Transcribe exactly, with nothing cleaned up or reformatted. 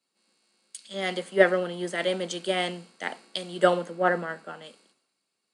And if you ever want to use that image again that and you don't want the watermark on it,